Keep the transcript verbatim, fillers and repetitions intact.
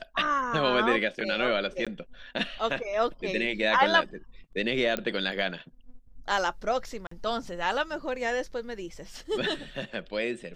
Ah, Vos me tenés que hacer una ok, nueva, lo ok. siento. Ok, ok. Te tenés que quedar A con la, la, te- tenés que quedarte con las ganas. a la próxima, entonces. A lo mejor ya después me dices. Puede ser.